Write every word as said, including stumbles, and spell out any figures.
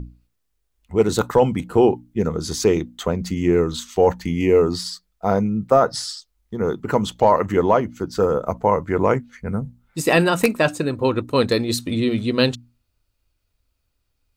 Whereas a Crombie coat, you know, as I say, twenty years, forty years, and that's, you know, it becomes part of your life. It's a, a part of your life, you know. And I think that's an important point. And you you, you mentioned